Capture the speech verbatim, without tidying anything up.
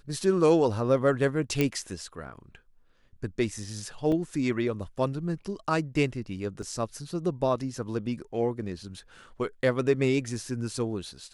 Mister Lowell, however, never takes this ground, but bases his whole theory on the fundamental identity of the substance of the bodies of living organisms wherever they may exist in the solar system.